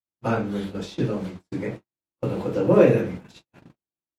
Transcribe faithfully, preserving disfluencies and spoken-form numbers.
番組の指導に告げ、この言葉を選びました。